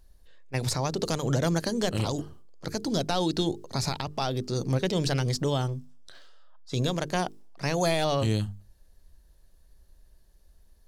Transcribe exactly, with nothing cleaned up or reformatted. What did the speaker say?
naik pesawat tuh tekanan udara mereka nggak hmm. tahu. Mereka tuh nggak tahu itu rasa apa gitu. Mereka cuma bisa nangis doang. Sehingga mereka rewel. Iya.